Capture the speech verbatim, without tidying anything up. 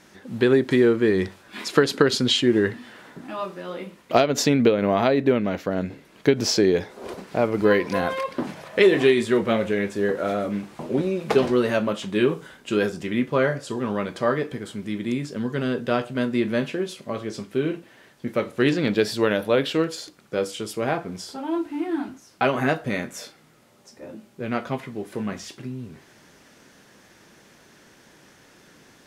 Billy P O V. It's first person shooter. I love Billy. I haven't seen Billy in a while. How you doing, my friend? Good to see you. Have a great nap. Hey there, J D's Zero Pound Giants here. Um, we don't really have much to do. Julie has a D V D player, so we're gonna run to Target, pick up some D V Ds, and we're gonna document the adventures. We're also get some food. It's gonna be fucking freezing, and Jesse's wearing athletic shorts. That's just what happens. Put on pants. I don't have pants. That's good. They're not comfortable for my spleen.